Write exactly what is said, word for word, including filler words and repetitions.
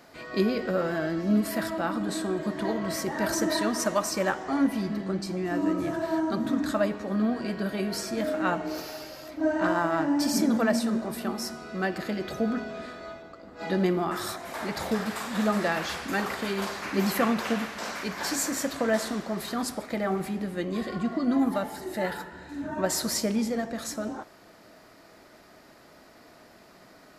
et euh, nous faire part de son retour, de ses perceptions, savoir si elle a envie de continuer à venir. Donc tout le travail pour nous est de réussir à, à tisser une relation de confiance malgré les troubles de mémoire, les troubles du langage, malgré les différents troubles, et tisser cette relation de confiance pour qu'elle ait envie de venir. Et du coup, nous, on va faire, on va socialiser la personne.